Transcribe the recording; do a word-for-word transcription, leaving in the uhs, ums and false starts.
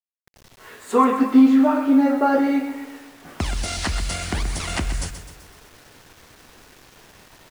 Sorry for D J rocking, everybody.